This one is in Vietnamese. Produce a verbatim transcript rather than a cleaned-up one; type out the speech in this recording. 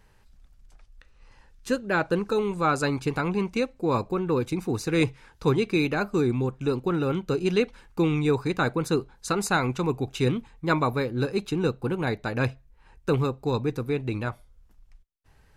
Trước đà tấn công và giành chiến thắng liên tiếp của quân đội chính phủ Syria, Thổ Nhĩ Kỳ đã gửi một lượng quân lớn tới Idlib cùng nhiều khí tài quân sự sẵn sàng cho một cuộc chiến nhằm bảo vệ lợi ích chiến lược của nước này tại đây. Tổng hợp của biên tập viên Đình Nam.